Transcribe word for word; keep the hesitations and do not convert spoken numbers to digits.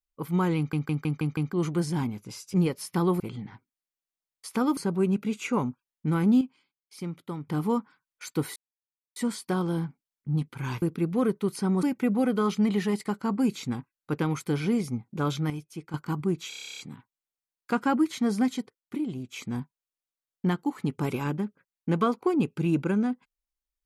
в маленькой службе занятости. Нет, столовая. Столовая с собой ни при чем, но они — симптом того, что все стало неправильно. Приборы тут само собой, приборы должны лежать как обычно, потому что жизнь должна идти как обычно. Как обычно значит прилично. На кухне порядок, на балконе прибрано,